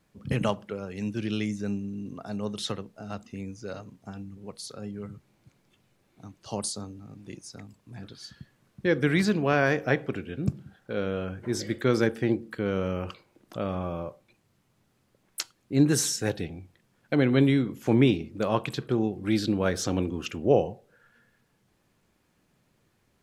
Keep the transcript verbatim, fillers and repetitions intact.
adopt uh, Hindu religion and other sort of uh, things. Um, and what's uh, your uh, thoughts on uh, these uh, matters? Yeah, the reason why I, I put it in uh, is because I think uh, uh, in this setting, I mean, when you, for me, the archetypal reason why someone goes to war